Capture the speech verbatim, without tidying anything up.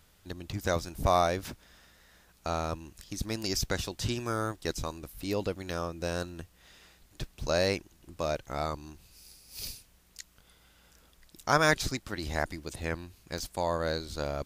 him in two thousand five. Um, he's mainly a special teamer, gets on the field every now and then to play, but um, I'm actually pretty happy with him as far as uh,